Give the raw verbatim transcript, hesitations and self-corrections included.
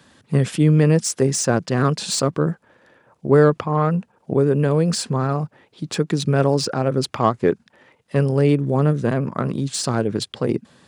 In a few minutes they sat down to supper, whereupon, with a knowing smile, he took his medals out of his pocket and laid one of them on each side of his plate.